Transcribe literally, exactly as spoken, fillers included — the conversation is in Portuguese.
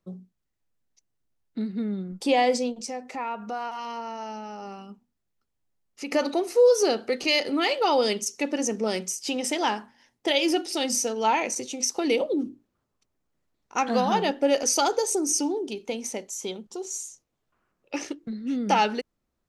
Uhum. que a gente acaba ficando confusa, porque não é igual antes. Porque, por exemplo, antes tinha, sei lá, três opções de celular, você tinha que escolher um. Agora, Aham. por- só da Samsung tem setecentos Uhum. tablets.